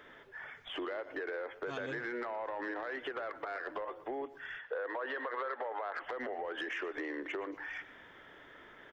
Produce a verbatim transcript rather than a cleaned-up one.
صورت گرفت. به دلیل نارامی هایی که در بغداد بود ما یه مقدار با وقفه مواجه شدیم، چون